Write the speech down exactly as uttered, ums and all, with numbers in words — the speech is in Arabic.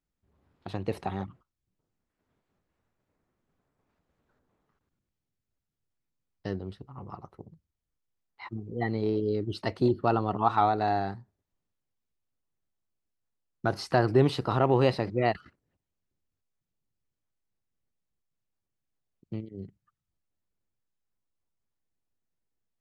عشان تفتح يعني. ايه ده؟ مش العربية على طول. يعني مش تكييف ولا مروحة ولا؟ ما بتستخدمش كهرباء وهي شغالة؟ مم.